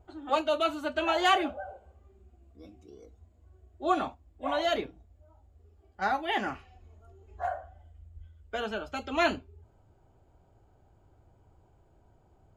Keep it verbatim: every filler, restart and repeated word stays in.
¿Cuántos vasos se toma diario? Uno. Uno diario. Ah, bueno. Pero se lo está tomando.